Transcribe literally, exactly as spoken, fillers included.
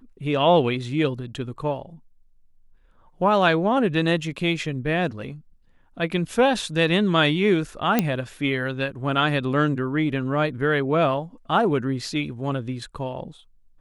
He always yielded to the call. While I wanted an education badly, I confess that in my youth I had a fear that when I had learned to read and write very well, I would receive one of these calls.